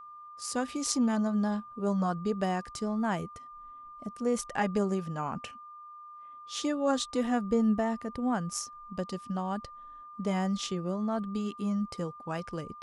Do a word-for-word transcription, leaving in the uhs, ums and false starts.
Sofia Semyonovna will not be back till night. At least I believe not. She was to have been back at once, but if not, then she will not be in till quite late.